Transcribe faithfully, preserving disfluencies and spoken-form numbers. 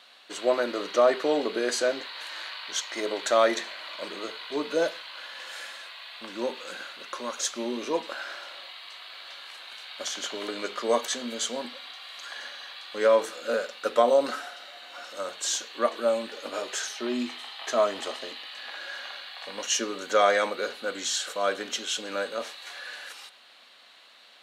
There's one end of the dipole, the base end, just cable tied onto the wood there. And go up, the coax goes up. That's just holding the coax in, this one. We have uh, a ballon that's wrapped round about three times, I think. I'm not sure of the diameter, maybe it's five inches, something like that.